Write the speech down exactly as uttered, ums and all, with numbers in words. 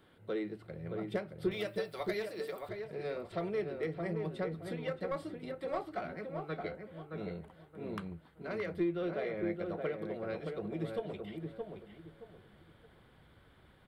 これですかね、まあ、ちゃんと釣りやってないと分かりやすいですよ。分かりやすいですよ。サムネイルで、ね、もうちゃんと釣りやってますって言ってますからね、こんだけ。うん。うん。何や釣りどれだやないかと分かることもない人もいる人もいる人もいる。